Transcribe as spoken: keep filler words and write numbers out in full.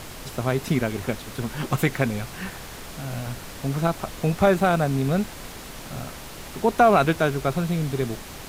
화이팅이라 그래가지고 좀 어색하네요. 어, 공팔사 하나님은 어, 꽃다운 아들딸들과 선생님들의 목,